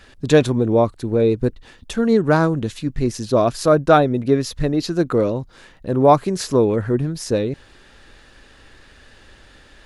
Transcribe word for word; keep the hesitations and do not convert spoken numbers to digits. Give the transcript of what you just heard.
The gentleman walked away, but turning round a few paces off, saw Diamond give his penny to the girl, and walking slower, heard him say,